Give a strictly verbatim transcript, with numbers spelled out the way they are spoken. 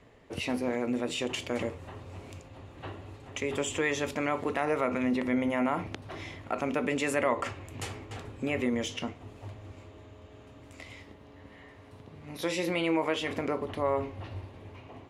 dwa tysiące dwudziesty czwarty. Czyli to czuję, że w tym roku ta lewa będzie wymieniana, a tamta będzie za rok. Nie wiem jeszcze. Co się zmieniło właśnie w tym roku, to